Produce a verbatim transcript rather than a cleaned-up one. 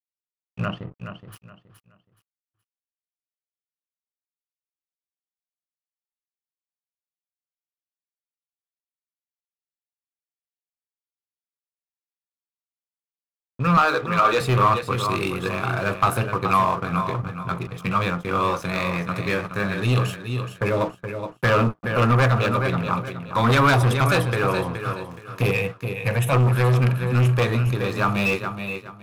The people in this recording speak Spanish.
No sé, no sé, no sé, no sé. No, vale, de mi novia sí, vamos, pues sí, le haces porque no, no, no, no quieres mi novia, no quiero tener, no te quiero tener líos, pero, pero, pero, pero no voy a cambiar de opinión. Como ya voy a hacer espacios, pero que, que el resto de mujeres no esperen que les llame, llame, llame.